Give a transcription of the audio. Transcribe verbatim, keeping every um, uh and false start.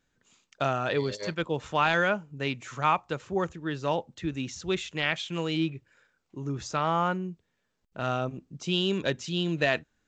Uh, it was yeah. typical Flyer. They dropped a fourth result to the Swiss National League Lausanne um, team, a team that